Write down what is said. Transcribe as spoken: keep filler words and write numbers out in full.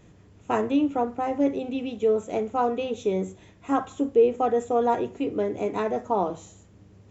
funding from private individuals and foundations helps to pay for the solar equipment and other cost